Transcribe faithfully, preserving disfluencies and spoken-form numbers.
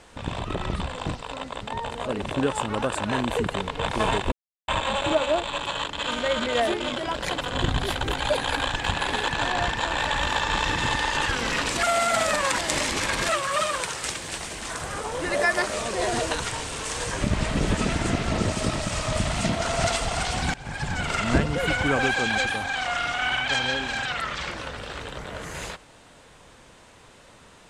Oh, les couleurs sont là-bas, sont magnifiques. Hein. Tout là-bas, on a mis la de la crème. Magnifique couleur d'automne en tout cas.